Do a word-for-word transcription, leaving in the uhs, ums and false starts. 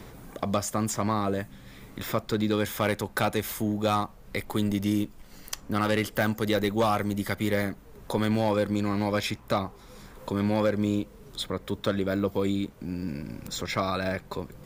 abbastanza male, il fatto di dover fare toccata e fuga e quindi di non avere il tempo di adeguarmi, di capire come muovermi in una nuova città, come muovermi soprattutto a livello poi mh, sociale, ecco.